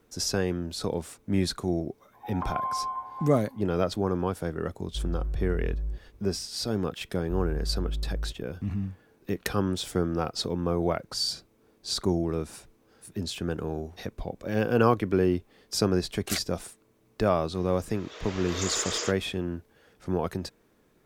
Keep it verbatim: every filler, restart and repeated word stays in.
the same sort of musical impact. Right. You know, that's one of my favourite records from that period. There's so much going on in it, so much texture. Mm-hmm. It comes from that sort of Mo Wax school of instrumental hip-hop. And, and arguably some of this tricky stuff does, although I think probably his frustration, from what I can tell,